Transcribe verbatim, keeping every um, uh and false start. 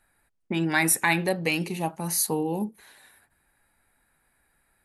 Sim, mas ainda bem que já passou.